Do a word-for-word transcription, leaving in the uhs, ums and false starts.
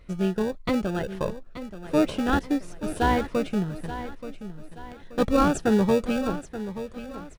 legal and delightful. Fortunatus aside Fortunata. Applause from the whole table.